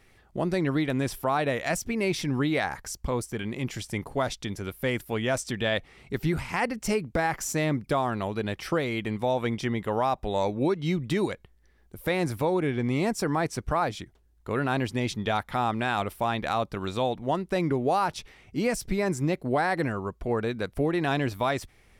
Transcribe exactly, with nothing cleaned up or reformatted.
One thing to read on this Friday, S B Nation Reacts posted an interesting question to the faithful yesterday. If you had to take back Sam Darnold in a trade involving Jimmy Garoppolo, would you do it? The fans voted, and the answer might surprise you. Go to Niners Nation dot com now to find out the result. One thing to watch, E S P N's Nick Wagoner reported that 49ers vice